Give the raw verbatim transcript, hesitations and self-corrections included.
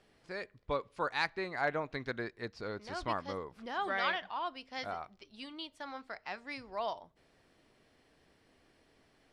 it, but for acting, I don't think that it, it's a, it's no, a smart because, move. No, right. not at all, because uh, th- you need someone for every role.